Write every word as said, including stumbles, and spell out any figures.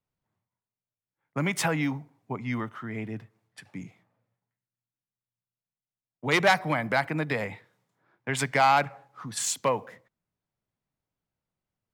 Let me tell you what you were created to be. Way back when, back in the day, there's a God who spoke